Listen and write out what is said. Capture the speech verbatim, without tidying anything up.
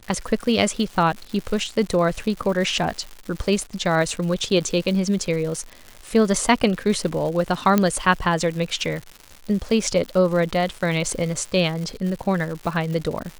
As quickly as he thought, he pushed the door three-quarters shut, replaced the jars from which he had taken his materials, filled a second crucible with a harmless haphazard mixture, and placed it over a dead furnace in a stand in the corner behind the door.